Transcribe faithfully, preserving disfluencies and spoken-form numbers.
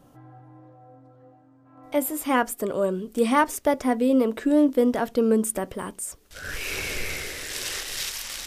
Es ist Herbst in Ulm. Die Herbstblätter wehen im kühlen Wind auf dem Münsterplatz.